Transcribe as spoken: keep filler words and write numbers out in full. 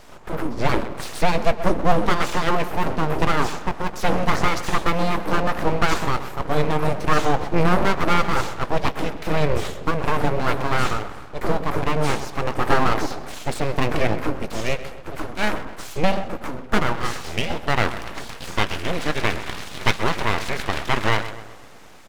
Ja, zeker documentation és fordítrás, a potser un desastre tenia com a combatre, avui no m'hi trobo, no m'agrada, avui aquí crim, m'enroda amb la clara, i tu que frenyes, que no t'acabes, deixa'm tranquil, i t'ho dic, ah, mi, parau, mi, parau, de dilluns a divendres, de quatre a sis de la tarda,